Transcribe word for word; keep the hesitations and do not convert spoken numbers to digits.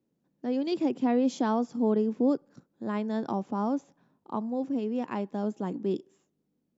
the unit can carry shelves holding food linen or files or move heavier items like beds